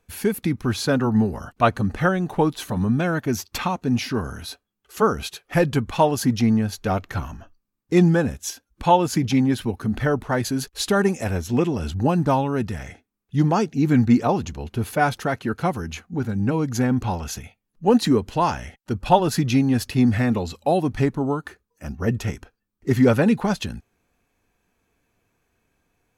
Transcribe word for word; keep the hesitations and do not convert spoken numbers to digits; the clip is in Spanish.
fifty percent or more by comparing quotes from America's top insurers. First, head to policy genius dot com. In minutes, Policy Genius will compare prices starting at as little as one dollar a day. You might even be eligible to fast-track your coverage with a no-exam policy. Once you apply, the Policy Genius team handles all the paperwork and red tape. If you have any questions,